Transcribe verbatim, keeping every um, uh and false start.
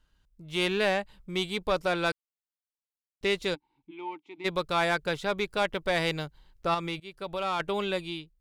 जेल्लै मिगी पता लग्गेआ जे खाते च लोड़चदे बकाए कशा बी घट्ट पैहे न तां मिगी घबराट होन लगी।